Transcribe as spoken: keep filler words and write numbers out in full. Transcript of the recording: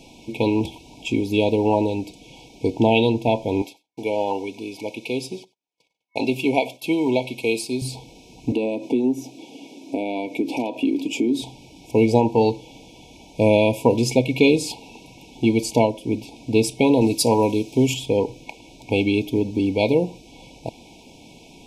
You can choose the other one and put nine on top and go on with these lucky cases. And if you have two lucky cases, the pins uh, could help you to choose. For example, uh, for this lucky case, you would start with this pin and it's already pushed, so maybe it would be better.